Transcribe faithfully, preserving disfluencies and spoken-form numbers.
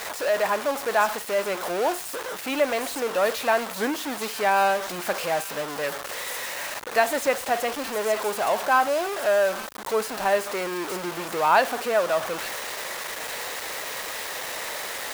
Der Handlungsbedarf ist sehr, sehr groß. Viele Menschen in Deutschland wünschen sich ja die Verkehrswende. Das ist jetzt tatsächlich eine sehr große Aufgabe, äh, größtenteils den Individualverkehr oder auch den